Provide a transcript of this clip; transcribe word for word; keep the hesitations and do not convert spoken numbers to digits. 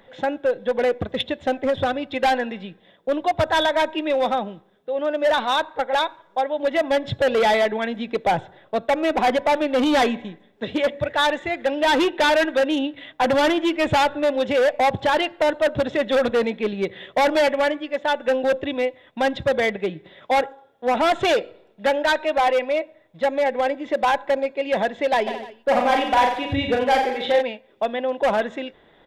संत जो बड़े प्रतिष्ठित संत हैं स्वामी चिदानंद जी, उनको पता लगा कि मैं वहां हूं, तो उन्होंने मेरा हाथ पकड़ा और वो मुझे मंच पर ले आए अडवाणी जी के पास, और तब मैं भाजपा में नहीं आई थी। तो एक प्रकार से गंगा ही कारण बनी अडवाणी जी के साथ में मुझे औपचारिक तौर पर फिर से जोड़ देने के लिए, और मैं अडवाणी जी के साथ गंगोत्री में मंच पर बैठ गई। और वहां से गंगा के बारे में जब मैं अडवाणी जी से बात करने के लिए हर्षिल आई तो हमारी बातचीत हुई गंगा के विषय में, और मैंने उनको हर्षिल